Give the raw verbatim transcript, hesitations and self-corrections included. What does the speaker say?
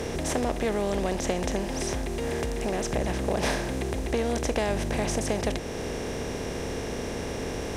Sum up your role in one sentence. I think that's quite a difficult one. Be able to give person-centred